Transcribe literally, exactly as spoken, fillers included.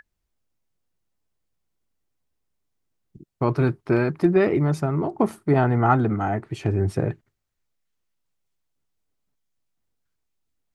فترة ابتدائي مثلا، موقف يعني معلم معاك مش هتنساه.